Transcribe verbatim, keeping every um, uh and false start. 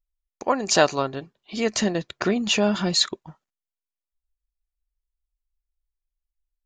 Born in South London, he attended Greenshaw High School.